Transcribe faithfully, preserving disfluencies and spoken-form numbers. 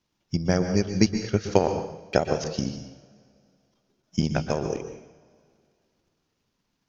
I mewn i'r meicroffon gafodd hi un Nadolig.